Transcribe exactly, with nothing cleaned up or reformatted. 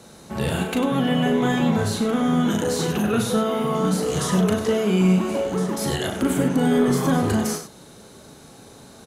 Deja que vuele la imaginación, cierra los ojos y acércate. Será perfecto en esta ocasión.